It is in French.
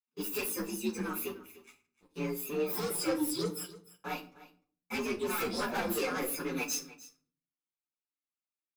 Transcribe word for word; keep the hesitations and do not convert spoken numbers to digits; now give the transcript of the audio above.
Et sept sur dix-huit, on en fait. Et c'est vingt sur dix-huit. Ouais. un virgule cinq points par tir sur le match.